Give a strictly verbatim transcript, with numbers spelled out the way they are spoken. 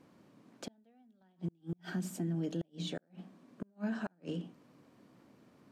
Thunder and lightning hasten with leisure, more hurry.